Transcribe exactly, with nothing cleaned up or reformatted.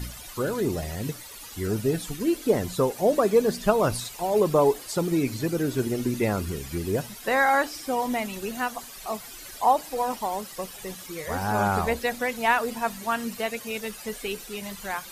Prairieland here this weekend. So, oh my goodness, tell us all about some of the exhibitors that are going to be down here, Julia. There are so many. We have a all four halls booked this year. Wow. So it's a bit different. Yeah, we have one dedicated to safety and interaction